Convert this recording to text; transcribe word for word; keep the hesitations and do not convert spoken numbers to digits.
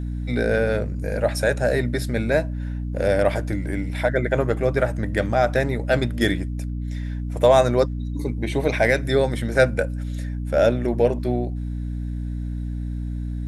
آه، راح ساعتها قايل بسم الله. آه، راحت ال- الحاجه اللي كانوا بياكلوها دي راحت متجمعه تاني وقامت جريت. فطبعا الواد بيشوف بيشوف الحاجات دي هو مش مصدق، فقال له برضو